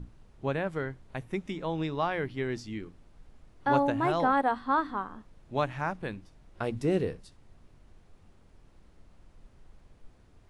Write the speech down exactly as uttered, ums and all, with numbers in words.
Whatever, I think the only liar here is you. What the hell? Oh my god, ah ha ha. What happened? I did it.